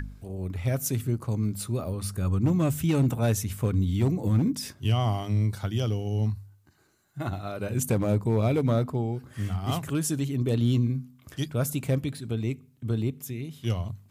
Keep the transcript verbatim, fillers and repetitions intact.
Und herzlich willkommen zur Ausgabe Nummer vierunddreißig von Jung und Young. Hallihallo. Ah, da ist der Marco. Hallo Marco. Na? Ich grüße dich in Berlin. Du hast die Campings überlebt, überlebt sehe ich. Ja.